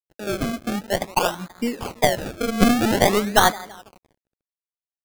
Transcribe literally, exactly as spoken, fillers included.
interessanti, realizzati